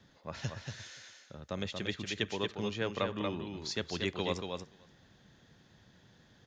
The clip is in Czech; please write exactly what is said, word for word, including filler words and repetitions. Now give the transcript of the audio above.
Tam ještě bych určitě podotknul, že opravdu musíme poděkovat